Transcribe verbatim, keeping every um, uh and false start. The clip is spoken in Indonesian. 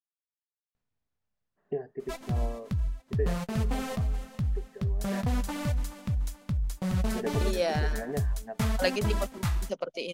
Ya tipikal itu ya Jogja ada iya lagi sih seperti